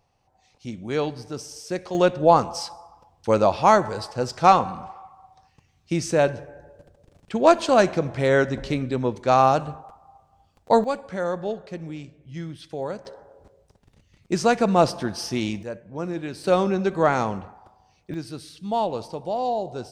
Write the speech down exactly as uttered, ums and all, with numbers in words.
He wields the sickle at once, for the harvest has come. He said, "To what shall I compare the kingdom of God? Or what parable can we use for it? It's like a mustard seed that when it is sown in the ground, it is the smallest of all the